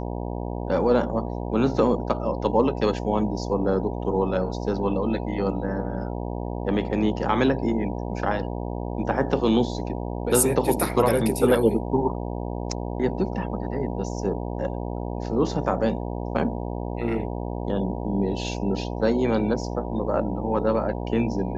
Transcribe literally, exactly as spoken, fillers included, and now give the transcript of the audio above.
آه، ولا والناس تق- طب اقول لك يا باشمهندس ولا يا دكتور ولا يا استاذ ولا اقول لك ايه ولا يا ميكانيكي، اعمل لك ايه؟ انت مش عارف، انت حته في النص كده. بس لازم هي تاخد بتفتح دكتوراه مجالات عشان كتير تقول لك يا قوي. دكتور. هي بتفتح مجالات بس آه، فلوسها تعبانه، فاهم؟ امم. يعني مش مش زي ما الناس فاهمه بقى، اللي هو ده بقى الكنز اللي